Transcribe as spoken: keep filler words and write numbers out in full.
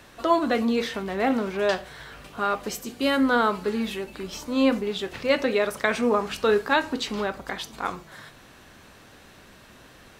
Потом в дальнейшем, наверное, уже постепенно, ближе к весне, ближе к лету, я расскажу вам, что и как, почему я пока что там